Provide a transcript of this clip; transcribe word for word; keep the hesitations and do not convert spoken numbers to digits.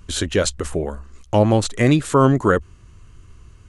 suggest before, almost any firm grip